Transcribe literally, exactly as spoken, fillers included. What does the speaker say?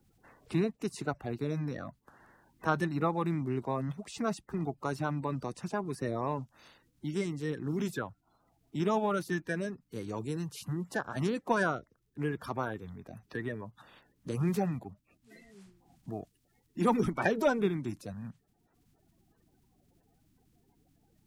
뒤늦게 지갑 발견했네요. 다들 잃어버린 물건 혹시나 싶은 곳까지 한 번 더 찾아보세요. 이게 이제 룰이죠. 잃어버렸을 때는 예, 여기는 진짜 아닐 거야 를 가봐야 됩니다. 되게 뭐 냉장고 뭐 이런 거 말도 안 되는 데 있잖아요.